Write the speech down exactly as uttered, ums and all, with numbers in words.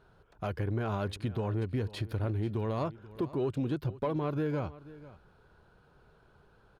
اگر میں آج کی دوڑ میں بھی اچھی طرح نہیں دوڑا تو کوچ مجھے تھپڑ مار دے گا۔